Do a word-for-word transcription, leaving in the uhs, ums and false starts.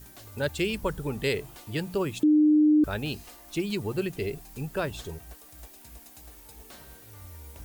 నా చెయ్యి పట్టుకుంటే ఎంతో ఇష్టం, కానీ చెయ్యి వదిలితే ఇంకా ఇష్టం.